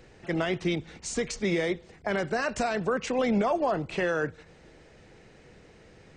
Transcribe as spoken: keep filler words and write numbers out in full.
in nineteen sixty-eight, and at that time, virtually no one cared